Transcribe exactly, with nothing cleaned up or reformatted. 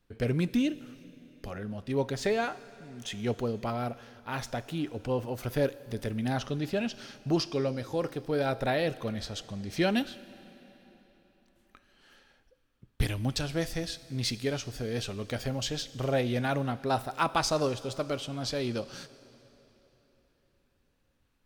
permitir, por el motivo que sea. Si yo puedo pagar hasta aquí o puedo ofrecer determinadas condiciones, busco lo mejor que pueda atraer con esas condiciones. Pero muchas veces ni siquiera sucede eso. Lo que hacemos es rellenar una plaza. Ha pasado esto, esta persona se ha ido.